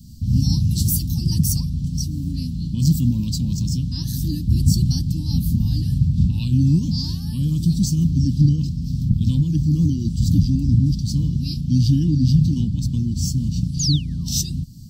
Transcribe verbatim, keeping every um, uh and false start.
Non, mais je sais prendre l'accent, si vous voulez. Vas-y, fais-moi l'accent alsacien. Ah, le petit bateau à voile. Ah, yo. Ah, il y a un truc tout simple, les couleurs. Généralement, les couleurs, le, tout ce qui est jaune, rouge, tout ça, oui. Le G ou le J, tu le remplaces par le C H. Che. Che.